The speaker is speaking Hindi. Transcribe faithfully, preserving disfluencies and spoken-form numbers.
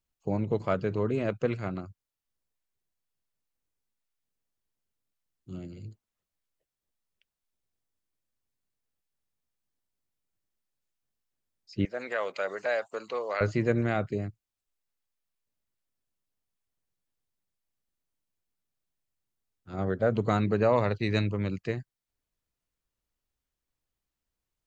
फोन को खाते थोड़ी एप्पल खाना। हम्म। सीजन क्या होता है बेटा, एप्पल तो हर सीजन में आते हैं। हाँ बेटा, दुकान पे जाओ, हर सीजन पे मिलते हैं।